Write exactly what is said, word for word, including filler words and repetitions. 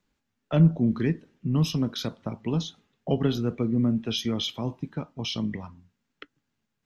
En concret, no són acceptables obres de pavimentació asfàltica o semblant.